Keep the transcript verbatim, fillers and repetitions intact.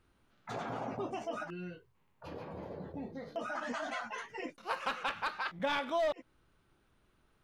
Gago!